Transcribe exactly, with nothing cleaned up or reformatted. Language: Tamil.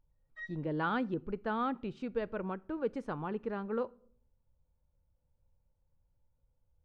இங்கெல்லாம் எப்படித்தான் டிஷ்யூ பேப்பர் மட்டும் வச்சு சமாளிக்கிறாங்களோ.